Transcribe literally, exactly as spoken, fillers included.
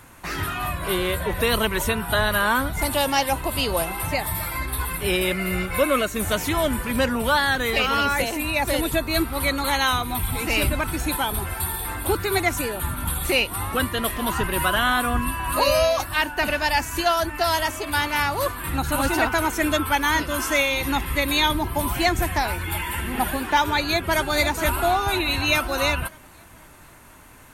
Eh, ustedes representan a... Centro de Madres Copihue, ¿cierto? Eh, bueno, la sensación, primer lugar... Eh, Ay, sí, hace sí. mucho tiempo que no ganábamos y sí. siempre participamos. Justo y merecido. Sí. Cuéntenos cómo se prepararon. Uh, harta preparación toda la semana. Uh, Nosotros siempre estamos haciendo empanadas, sí. entonces nos teníamos confianza esta vez. Nos juntamos ayer para poder hacer todo y hoy día poder